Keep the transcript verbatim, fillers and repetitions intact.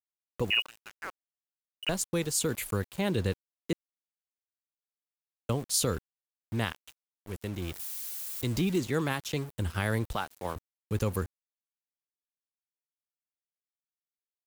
But the best way to search for a candidate is don't search, match with Indeed. Indeed is your matching and hiring platform with over